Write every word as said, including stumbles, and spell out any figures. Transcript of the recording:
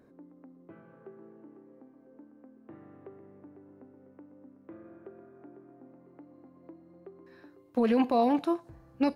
Pule um ponto, no